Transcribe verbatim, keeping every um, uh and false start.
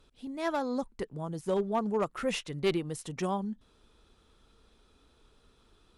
He never looked at one as though one were a Christian, did he, Mister John?"